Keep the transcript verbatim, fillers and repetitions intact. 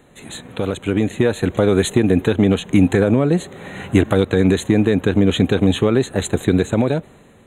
En todas las provincias el paro desciende en términos interanuales y el paro también desciende en términos intermensuales, a excepción de Zamora.